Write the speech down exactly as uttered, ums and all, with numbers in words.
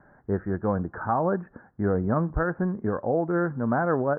If you're going to college, you're a young person, you're older, no matter what,